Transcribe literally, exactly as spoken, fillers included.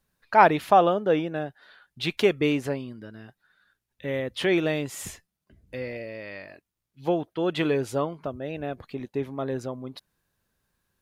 Cara, e falando aí, né, de Q Bs ainda, né? É, Trey Lance é, voltou de lesão também, né? Porque ele teve uma lesão muito